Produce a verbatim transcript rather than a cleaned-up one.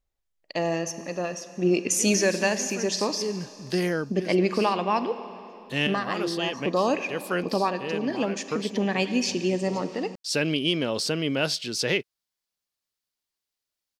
آآ اسمه إيه ده، اسم بي It Caesar makes a ده الCaesar difference sauce in their بتقلّبيه كلّه business. على بعضه And مع honestly, it makes a الخضار difference وطبعًا in التونة، لو my مش بتحبي personal التونة عادي well-being. شيليها زي ما قُلت لك. Send me emails, send me messages, say, "Hey,